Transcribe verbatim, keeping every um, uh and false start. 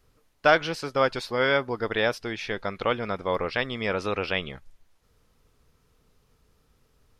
Также создавать условия, благоприятствующие контролю над вооружениями и разоружению.